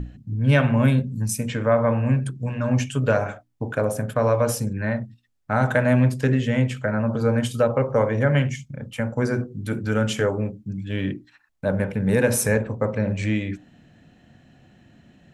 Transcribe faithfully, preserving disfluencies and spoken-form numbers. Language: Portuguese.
Minha mãe incentivava muito o não estudar, porque ela sempre falava assim, né? Ah, o Kainan é muito inteligente, o Kainan não precisa nem estudar para a prova. E realmente, né, tinha coisa du- durante algum de da minha primeira série que eu aprendi